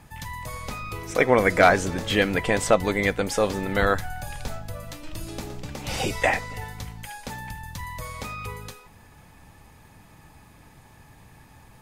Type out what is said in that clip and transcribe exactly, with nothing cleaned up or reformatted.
It's like one of the guys at the gym that can't stop looking at themselves in the mirror. I hate that.